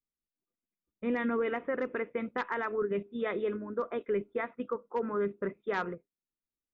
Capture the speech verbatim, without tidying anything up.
En la novela se representa a la burguesía y el mundo eclesiástico como despreciables.